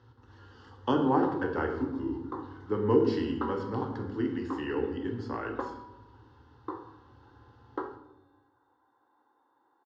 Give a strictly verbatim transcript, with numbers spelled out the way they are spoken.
Unlike a daifuku, the mochi must not completely seal the insides.